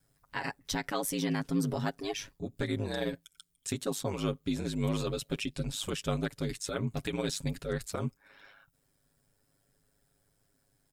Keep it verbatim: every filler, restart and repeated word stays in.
A čakal si, že na tom zbohatneš? Úprimne cítil som, že biznis mi môže zabezpečiť ten svoj štandard, ktorý chcem a tie moje sny, ktoré chcem.